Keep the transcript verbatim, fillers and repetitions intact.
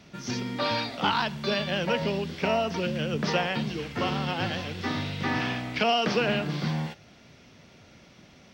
Identical cousins, and you'll find cousins